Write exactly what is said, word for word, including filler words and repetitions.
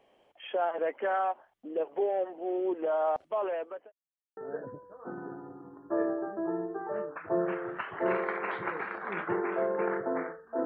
شارەکە لە بۆمب و لە بەڵێ بەت